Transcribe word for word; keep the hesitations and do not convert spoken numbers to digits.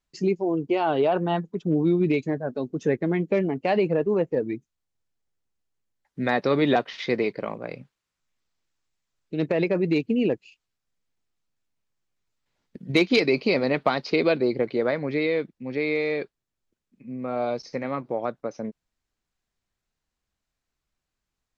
इसलिए फोन किया यार, मैं कुछ मूवी वूवी देखना चाहता हूँ, कुछ रेकमेंड करना। क्या देख रहा है तू वैसे अभी? मैं तो अभी लक्ष्य देख रहा हूँ भाई। तूने पहले कभी देखी नहीं लक्ष्य? देखिए देखिए, मैंने पांच छह बार देख रखी है भाई। मुझे ये मुझे ये म, सिनेमा बहुत पसंद।